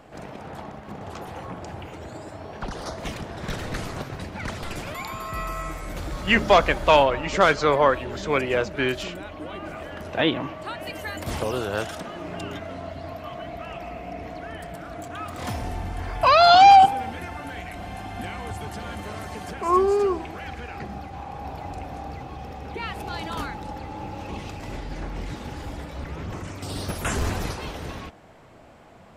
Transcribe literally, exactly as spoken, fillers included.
You fucking thought. You tried so hard, you sweaty ass bitch. Damn. So did that.